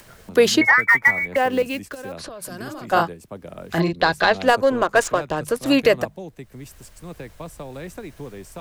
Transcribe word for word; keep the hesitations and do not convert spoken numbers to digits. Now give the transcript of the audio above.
पेशी लेगीत करप सोंसना म्हाका आनी ताकाच लागून म्हाका स्वताचोच वीट येता.